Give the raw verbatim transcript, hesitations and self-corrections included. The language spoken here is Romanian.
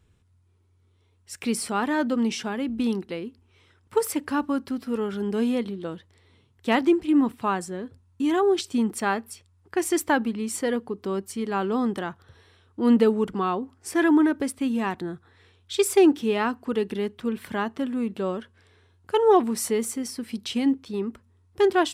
Scrisoarea domnișoarei Bingley puse capăt tuturor îndoielilor. Chiar din primă fază erau înștiințați că se stabiliseră cu toții la Londra, unde urmau să rămână peste iarnă, și se încheia cu regretul fratelui lor că nu avusese suficient timp pentru a-și